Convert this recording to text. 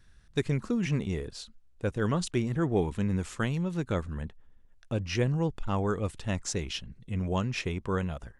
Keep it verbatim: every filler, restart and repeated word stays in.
The conclusion is that there must be interwoven in the frame of the government a general power of taxation in one shape or another.